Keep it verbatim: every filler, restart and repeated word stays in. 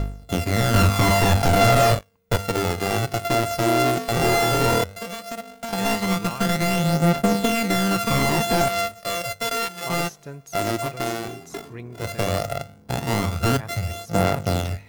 Protestants, Protestants ring the bell. Catholics march